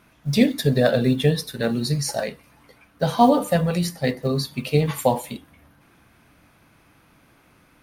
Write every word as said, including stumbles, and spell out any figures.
Due to their allegiance to the losing side, the Howard family's titles became forfeit.